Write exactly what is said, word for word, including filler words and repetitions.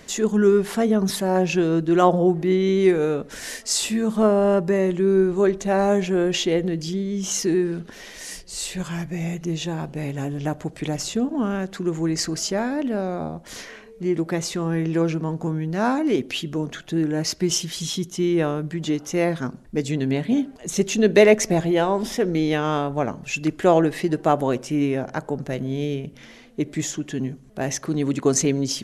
Sur le faïençage de l'enrobé, euh, sur euh, ben, le voltage chez N dix, euh, sur euh, ben, déjà ben, la, la population, hein, tout le volet social, euh, les locations et le logement communal, et puis bon, toute la spécificité euh, budgétaire ben, d'une mairie. C'est une belle expérience, mais euh, voilà, je déplore le fait de ne pas avoir été accompagnée et plus soutenue. Parce qu'au niveau du conseil municipal,